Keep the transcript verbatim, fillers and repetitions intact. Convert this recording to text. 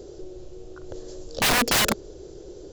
лидер